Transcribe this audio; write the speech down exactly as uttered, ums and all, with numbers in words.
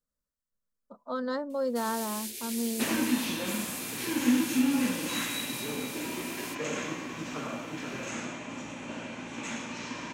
O no es muy dada a mí.